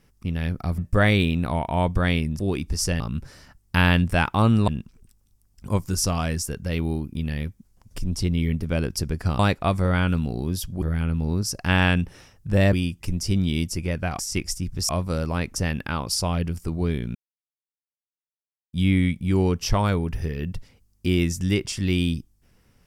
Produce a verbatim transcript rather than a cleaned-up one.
you know, our brain or our brains forty percent, and that unlike of the size that they will, you know, continue and develop to become like other animals, we're animals, and there we continue to get that sixty percent other like ten outside of the womb. You, your childhood is literally